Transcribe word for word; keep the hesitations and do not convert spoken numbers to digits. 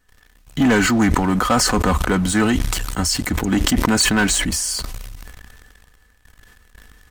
Il a joué pour le Grasshopper Club Zurich ainsi que pour l'équipe nationale suisse.